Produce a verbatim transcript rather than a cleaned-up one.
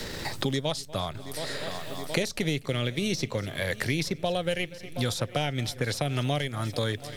tuli vastaan. Keskiviikkona oli viisikon kriisipalaveri, jossa pääministeri Sanna Marin antoi